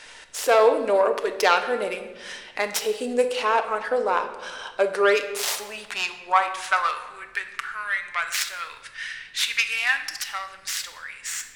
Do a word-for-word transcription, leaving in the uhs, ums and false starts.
So Nora put down her knitting, and taking the cat on her lap, a great sleepy white fellow who had been purring by the stove, she began to tell them stories.